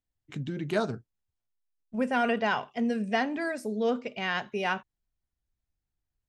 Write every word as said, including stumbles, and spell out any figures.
could do together. Without a doubt. And the vendors look at the